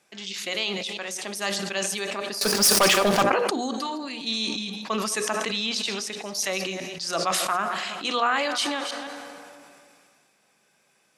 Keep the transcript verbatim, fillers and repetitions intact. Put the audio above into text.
diferente, parece que a amizade do Brasil é aquela pessoa que você pode contar pra tudo e, e quando você tá triste você consegue desabafar, e lá eu tinha